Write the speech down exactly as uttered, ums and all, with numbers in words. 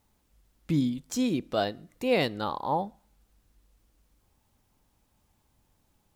笔记本电脑